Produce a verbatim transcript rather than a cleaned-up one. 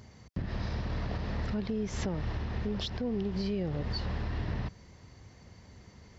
Алиса, ну что мне делать?